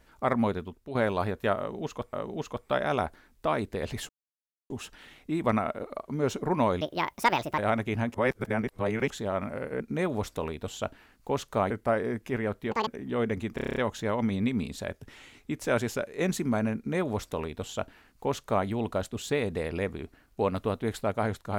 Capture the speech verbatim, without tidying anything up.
armoitetut puheenlahjat ja usko, usko tai älä taiteellisuus. Iivana myös runoili ja sävelsi. Ja ainakin hän riksiaan Neuvostoliitossa koskaan tai kirjoitti joidenkin teoksia omiin nimiinsä. Että itse asiassa ensimmäinen Neuvostoliitossa koskaan julkaistu C D-levy vuonna tuhatyhdeksänsataakahdeksankymmentäkahdeksan